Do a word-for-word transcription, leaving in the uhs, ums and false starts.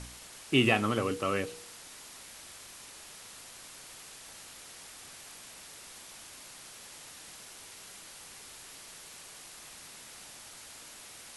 Y ya no me lo he vuelto a ver.